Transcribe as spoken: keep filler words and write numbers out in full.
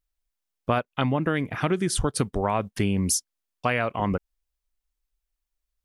But I'm wondering, how do these sorts of broad themes play out on the